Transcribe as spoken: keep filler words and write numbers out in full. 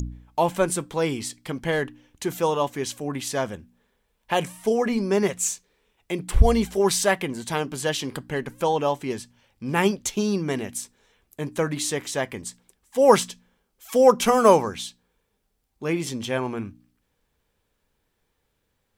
offensive plays compared to Philadelphia's forty-seven. Had forty minutes and twenty-four seconds of time of possession compared to Philadelphia's nineteen minutes and thirty-six seconds. Forced four turnovers. Ladies and gentlemen,